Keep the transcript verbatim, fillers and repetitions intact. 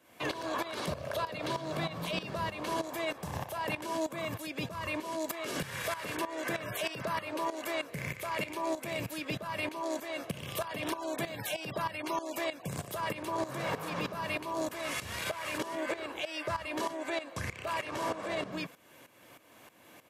Body moving, everybody moving, body moving, we be body moving, body moving, everybody moving, body moving, we be body moving, body moving, everybody moving, body moving, we be body moving, body moving, everybody moving, body moving, we